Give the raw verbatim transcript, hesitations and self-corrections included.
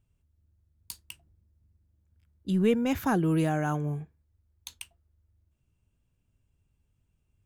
Ìwé mẹ́fà lórí ara wọn.